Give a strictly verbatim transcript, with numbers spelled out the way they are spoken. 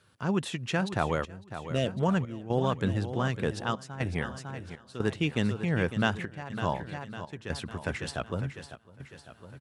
I would suggest, however, that one of you roll up in his blankets outside here, so that he can hear if Master Tad calls, suggested Professor Zeppelin.